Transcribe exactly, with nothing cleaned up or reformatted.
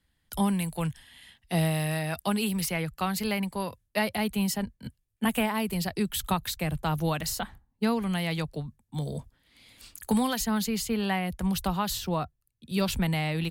on, niin kuin, öö, on ihmisiä, jotka on silleen niin kuin äitinsä, näkee äitinsä yksi, kaksi kertaa vuodessa. Jouluna ja joku muu. Kun mulle se on siis silleen, että musta on hassua, jos menee yli